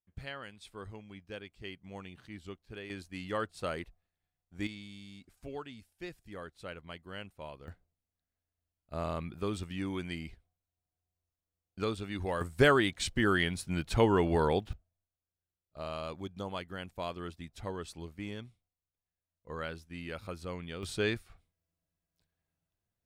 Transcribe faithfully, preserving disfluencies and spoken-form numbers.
parents for whom we dedicate Morning Chizuk. Today is the yahrzeit, the forty-fifth yahrzeit of my grandfather. Um, those of you in the, those of you who are very experienced in the Torah world uh, would know my grandfather as the Toras Leviim, or as the uh, Chazon Yosef.